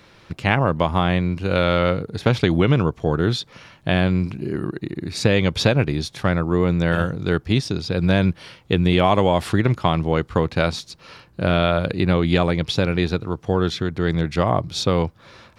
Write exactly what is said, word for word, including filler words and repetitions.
camera behind, uh, especially women reporters, and saying obscenities, trying to ruin their, their pieces. And then in the Ottawa Freedom Convoy protests, uh, you know, yelling obscenities at the reporters who are doing their jobs. So